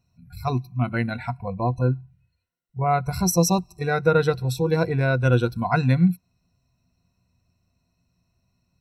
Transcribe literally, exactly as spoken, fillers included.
خلط ما بين الحق والباطل، وتخصصت إلى درجة وصولها إلى درجة معلم